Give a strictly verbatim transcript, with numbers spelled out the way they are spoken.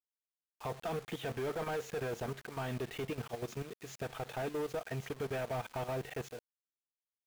Hauptamtlicher Bürgermeister der Samtgemeinde Tedinghausen ist der parteilose Einzelbewerber Harald Hesse.